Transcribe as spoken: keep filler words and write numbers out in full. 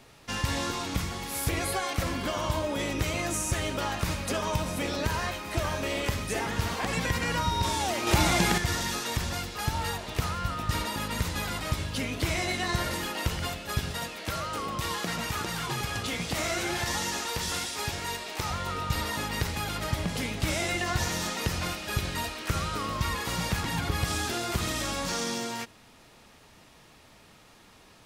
Feels like I'm going insane, but don't feel like coming down any minute at all. Can't get enough. Can't get enough. Can't get enough.